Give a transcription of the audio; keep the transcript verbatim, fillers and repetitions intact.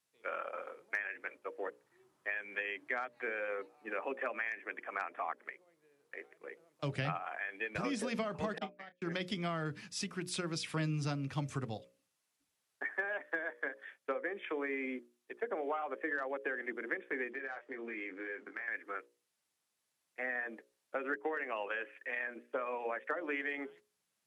uh, management and so forth, and they got the you know, hotel management to come out and talk to me, basically. Okay. Uh, and then the Please hotel, leave our parking lot. You're making our Secret Service friends uncomfortable. So eventually, it took them a while to figure out what they were going to do, but eventually they did ask me to leave, the, the management. And I was recording all this, and so I started leaving,